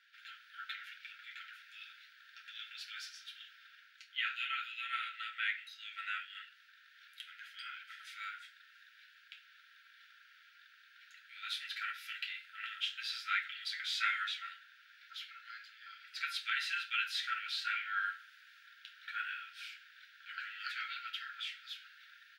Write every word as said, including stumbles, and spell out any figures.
Yeah, a little, a little nutmeg and clove in that one. Number five. Number five. Ooh, this one's kind of funky. I'm not sure. This is like almost like a sour smell. That's what it reminds me of. It's got spices, but it's kind of a sour kind of aroma to it. A tartness for this one.